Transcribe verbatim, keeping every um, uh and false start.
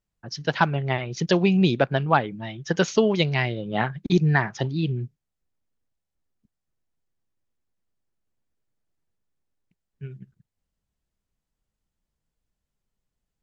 อ่ะฉันจะทำยังไงฉันจะวิ่งหนีแบบนั้นไหวไหมฉันจะสู้ยังไงอย่างเงี้ยอินน่ะฉันอินอืม